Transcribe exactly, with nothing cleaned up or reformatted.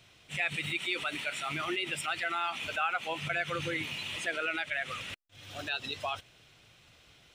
क्या बिजली की बंद करता मैं उन्हें दसना चाहना गदार फोन करा करो कोई ऐसा गल ना करा करो उन्हें आदमी पास